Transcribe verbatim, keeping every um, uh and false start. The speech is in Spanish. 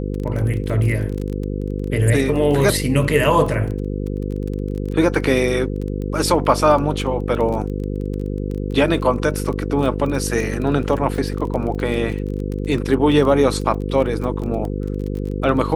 por la virtualidad. Pero sí, es como fíjate, si no queda otra. Fíjate que eso pasaba mucho, pero ya en el contexto que tú me pones en un entorno físico, como que contribuye varios factores, ¿no? Como a lo mejor